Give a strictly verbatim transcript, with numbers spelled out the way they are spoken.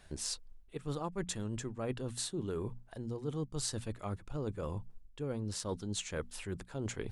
It was opportune to write of Sulu and the little Pacific archipelago during the Sultan's trip through the country.